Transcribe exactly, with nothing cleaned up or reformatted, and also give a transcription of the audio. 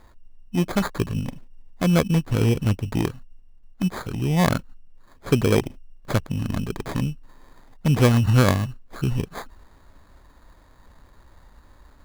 You trusted in me, and let me carry it like a deer. And so you are, said the lady, tucking him under the chin, and drawing her arm through his.